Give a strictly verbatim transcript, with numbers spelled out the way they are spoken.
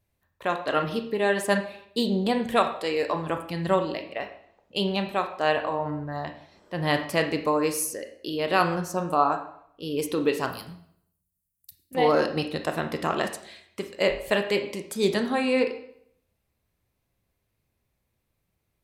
Pratar om hippierörelsen. Ingen pratar ju om rock'n'roll längre. Ingen pratar om den här Teddy Boys-eran som var i Storbritannien på Nej. mitten av femtiotalet. Det, för att det, det, tiden har ju